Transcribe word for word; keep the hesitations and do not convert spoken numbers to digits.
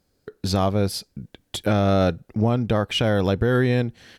Zavas, uh, one Darkshire Librarian,